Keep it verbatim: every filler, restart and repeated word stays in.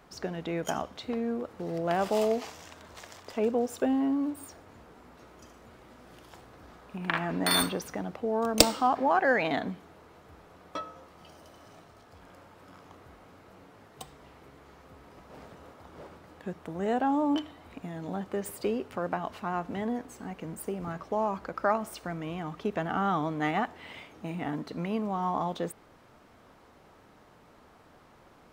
Just going to do about two level tablespoons. And then I'm just going to pour my hot water in. Put the lid on and let this steep for about five minutes. I can see my clock across from me. I'll keep an eye on that. And meanwhile, I'll just